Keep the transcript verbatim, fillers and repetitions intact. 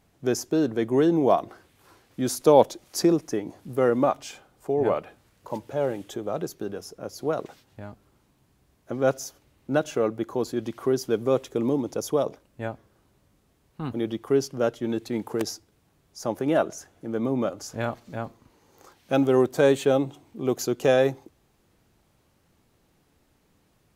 the speed, the green one, you start tilting very much forward, yeah. comparing to the other speed as, as well. Yeah. And that's natural because you decrease the vertical movement as well. Yeah. Hmm. When you decrease that, you need to increase something else in the movements. Yeah, yeah. And the rotation looks okay.